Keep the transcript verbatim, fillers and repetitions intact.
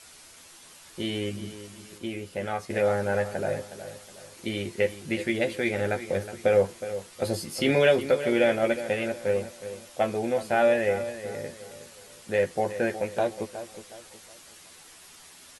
Y, y dije, no, sí le va a ganar a Calavera. Y eh, dicho y hecho y gané la apuesta. Pero, o sea, sí, sí me hubiera gustado que hubiera ganado la experiencia, pero cuando uno sabe de, de, de deporte de contacto,